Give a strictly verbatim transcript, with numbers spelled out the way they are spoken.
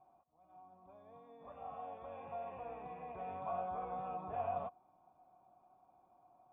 When I lay my burdens down, my burdens down.